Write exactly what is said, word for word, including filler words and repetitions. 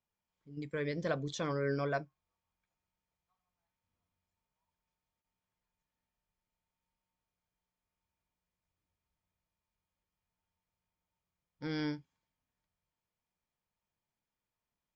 quindi probabilmente la buccia non, non la... Mm,